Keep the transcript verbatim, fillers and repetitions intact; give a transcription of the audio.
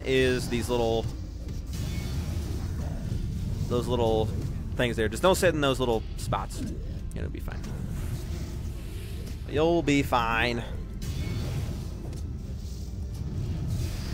is these little, those little things there. Just don't sit in those little spots. It'll be fine. You'll be fine.